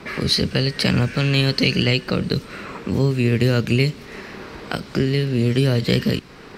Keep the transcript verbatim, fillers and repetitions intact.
उससे पहले चैनल पर नहीं हो तो एक लाइक कर दो। वो वीडियो अगले अगले वीडियो आ जाएगा।